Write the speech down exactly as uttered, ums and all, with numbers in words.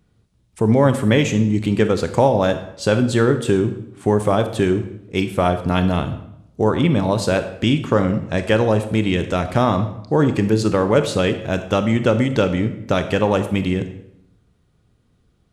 For more information, you can give us a call at seven zero two, four five two, eight five nine nine or email us at b crone at get a life media dot com, or you can visit our website at w w w dot get a life media dot com.